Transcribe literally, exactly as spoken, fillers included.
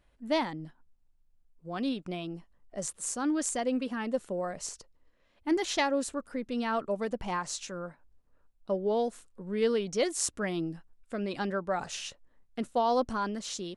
Then, one evening, as the sun was setting behind the forest, and the shadows were creeping out over the pasture, a wolf really did spring from the underbrush and fall upon the sheep.